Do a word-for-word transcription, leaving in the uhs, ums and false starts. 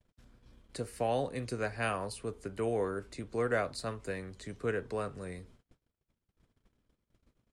To fall into the house with the door, to blurt out something, to put it bluntly.